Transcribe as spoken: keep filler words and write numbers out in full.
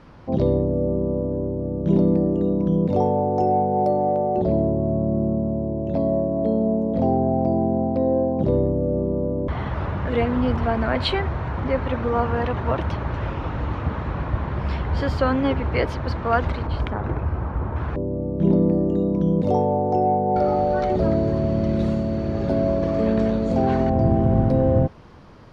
Времени два ночи, я прибыла в аэропорт. Все сонная, пипец, поспала три часа.